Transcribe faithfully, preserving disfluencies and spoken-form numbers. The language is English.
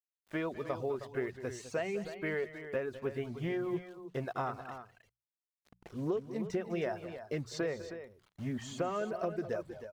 filled with the Holy Spirit, the same Spirit that is within you and I, looked intently at him and said, "You son of the devil,